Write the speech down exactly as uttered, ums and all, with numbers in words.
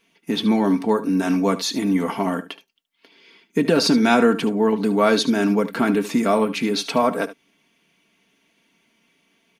is more important than what's in your heart. It doesn't matter to worldly wise men what kind of theology is taught at